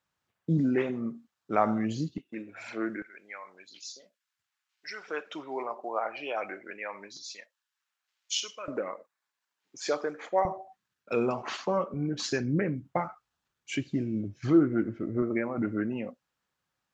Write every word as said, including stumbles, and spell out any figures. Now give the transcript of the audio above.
il aime la musique et qu'il veut devenir un musicien, je vais toujours l'encourager à devenir musicien. Cependant, certaines fois, l'enfant ne sait même pas ce qu'il veut, veut, veut vraiment devenir.